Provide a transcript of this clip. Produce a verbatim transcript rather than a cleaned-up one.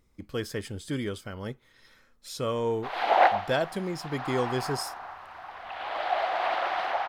PlayStation Studios family. So that to me is a big deal. This is